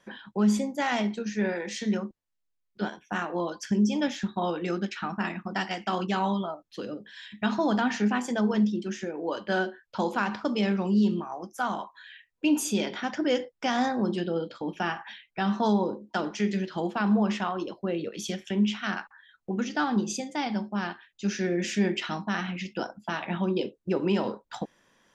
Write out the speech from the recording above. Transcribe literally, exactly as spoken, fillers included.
我现在就是是留短发，我曾经的时候留的长发，然后大概到腰了左右。然后我当时发现的问题就是我的头发特别容易毛躁，并且它特别干，我觉得我的头发，然后导致就是头发末梢也会有一些分叉。我不知道你现在的话就是是长发还是短发，然后也有没有同